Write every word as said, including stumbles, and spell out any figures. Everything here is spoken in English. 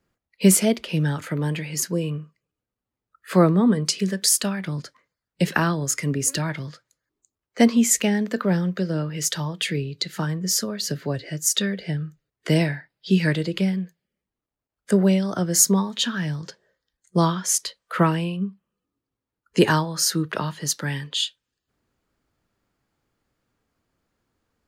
His head came out from under his wing. For a moment he looked startled, if owls can be startled. Then he scanned the ground below his tall tree to find the source of what had stirred him. There he heard it again. The wail of a small child, lost, crying. The owl swooped off his branch.